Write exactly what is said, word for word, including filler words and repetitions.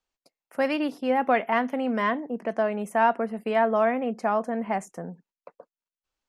Fue dirigida por Anthony Mann y protagonizada por Sophia Loren y Charlton Heston.